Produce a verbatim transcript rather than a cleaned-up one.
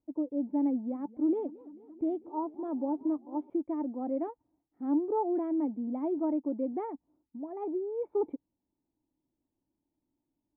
एकजना यात्रुले टेक अफमा बस्न अस्वीकार गरेर हाम्रो उडानमा ढिलाइ गरेको देख्दा मलाई रिस उठ्यो।